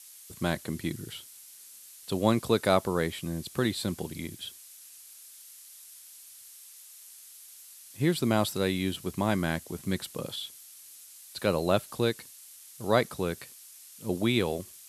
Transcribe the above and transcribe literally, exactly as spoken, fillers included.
with Mac computers. It's a one-click operation and it's pretty simple to use. Here's the mouse that I use with my Mac with Mixbus. It's got a left click, a right click, a wheel,